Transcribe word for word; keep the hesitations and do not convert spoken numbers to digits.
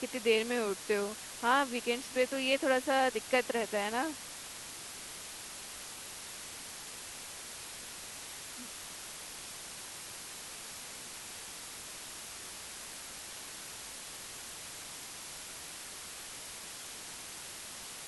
कितनी देर में उठते हो? हाँ वीकेंड्स पे तो ये थोड़ा सा दिक्कत रहता है ना।